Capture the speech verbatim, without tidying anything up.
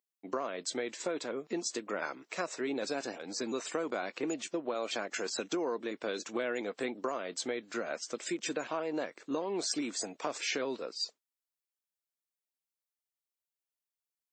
Bridesmaid photo, Instagram. Katharina Zeta-Jones in the throwback image. The Welsh actress adorably posed wearing a pink bridesmaid dress that featured a high neck, long sleeves and puff shoulders.